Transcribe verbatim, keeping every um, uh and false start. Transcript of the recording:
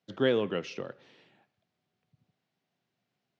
It's a great little grocery store.